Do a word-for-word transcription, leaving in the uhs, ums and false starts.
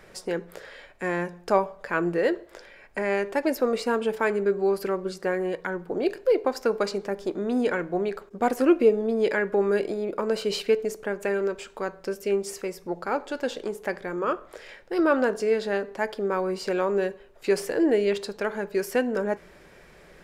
właśnie to Candy. Tak więc pomyślałam, że fajnie by było zrobić dla niej albumik, no i powstał właśnie taki mini albumik. Bardzo lubię mini albumy i one się świetnie sprawdzają na przykład do zdjęć z Facebooka czy też Instagrama. No i mam nadzieję, że taki mały zielony, wiosenny, jeszcze trochę wiosenno-letni